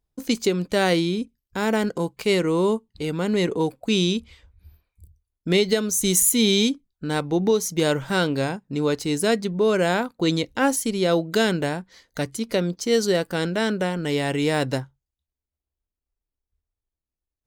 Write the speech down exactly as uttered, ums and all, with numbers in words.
Timothy Chemtai, Aaron Okero, Emmanuel Okwi, Meja Msisi na Bobos Biaruhanga ni wachezaji bora kwenye asili ya Uganda katika michezo ya kandanda na ya riadha.